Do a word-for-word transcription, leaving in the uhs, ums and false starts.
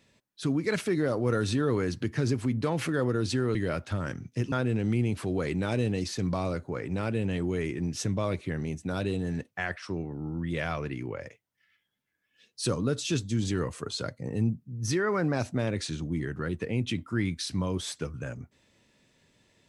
So we got to figure out what our zero is, because if we don't figure out what our zero is, figure out time. It's not in a meaningful way, not in a symbolic way, not in a way, and symbolic here means not in an actual reality way. So let's just do zero for a second. And zero in mathematics is weird, right? The ancient Greeks, most of them,